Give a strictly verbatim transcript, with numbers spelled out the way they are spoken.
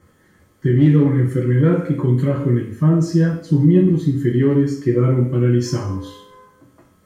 Debido a una enfermedad que contrajo en la infancia, sus miembros inferiores quedaron paralizados.